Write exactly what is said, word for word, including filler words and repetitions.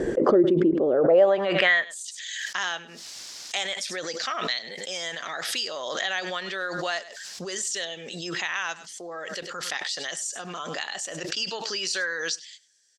clergy people are railing against. Um, and it's really common in our field. And I wonder what wisdom you have for the perfectionists among us and the people pleasers